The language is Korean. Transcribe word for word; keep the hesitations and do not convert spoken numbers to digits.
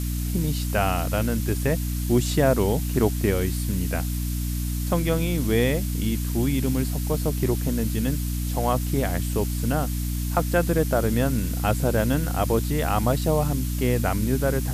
힘이시다 라는 뜻의 오시아로 기록되어 있습니다. 성경이 왜 이 두 이름을 섞어서 기록했는지는 정확히 알 수 없으나 학자들에 따르면 아사랴는 아버지 아마샤와 함께 남유다를